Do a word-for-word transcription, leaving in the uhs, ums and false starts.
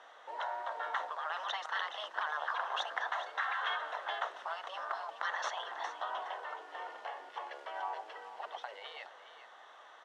Volvemos a estar aquí con la mejor música. Fue tiempo para seguir.